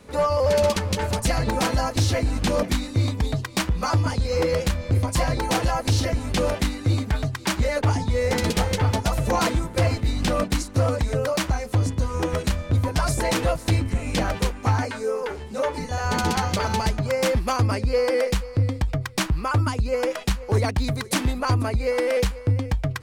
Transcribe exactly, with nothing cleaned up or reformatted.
No, if I tell you I love you, sure you go believe me. Mama, yeah. If I tell you I love you, sure you go believe me. Yeah, but yeah, but my love for you, baby, no be story, no time for story. If your love say no figure, I go buy you, no be lie. Mama, yeah, mama, yeah, mama, yeah. Oh, yeah, give it to me, mama, yeah.